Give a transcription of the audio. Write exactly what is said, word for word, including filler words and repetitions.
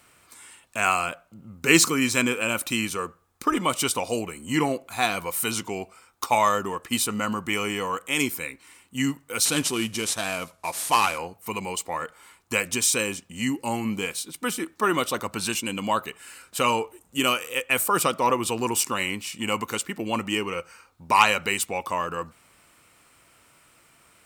Uh, basically, these N F Ts are pretty much just a holding. You don't have a physical card or a piece of memorabilia or anything. You essentially just have a file, for the most part, that just says you own this. It's pretty, pretty much like a position in the market. So, you know, at first I thought it was a little strange, you know, because people want to be able to buy a baseball card or